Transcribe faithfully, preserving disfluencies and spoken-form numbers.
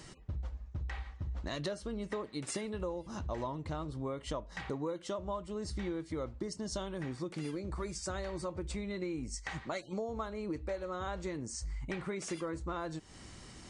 Now, just when you thought you'd seen it all, along comes Workshop. The Workshop module is for you if you're a business owner who's looking to increase sales opportunities, make more money with better margins, increase the gross margin